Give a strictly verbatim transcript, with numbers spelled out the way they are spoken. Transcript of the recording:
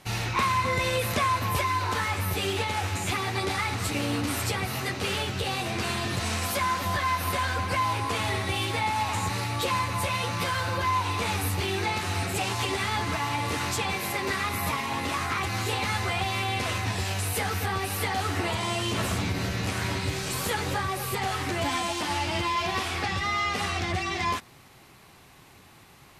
At least that's how I see it. Having a dream is just the beginning. So far, so great, believe it. Can't take away this feeling. Taking a ride, the chance on my side. Yeah, I can't wait. So far, so great. So far, so great.